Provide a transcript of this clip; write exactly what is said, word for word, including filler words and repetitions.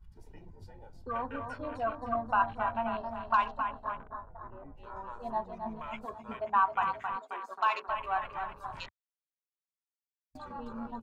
তো হচ্ছে যখন বাসা মানে বাড়ি বাড়ি চেনা চেনা নিতে না পারে বাড়ি বাড়ি